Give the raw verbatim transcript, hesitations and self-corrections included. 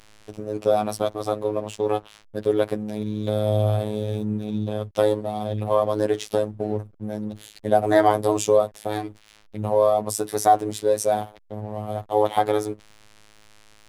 إن أنت، أنا سمعت مثلا جملة مشهورة بتقول لك إن ال إن التايم اللي هو ماني ريتش تايم بور، إن الأغنياء ما عندهمش وقت، فاهم؟ إن هو بصيت في ساعتي مش لاقي ساعة. هو أول حاجة لازم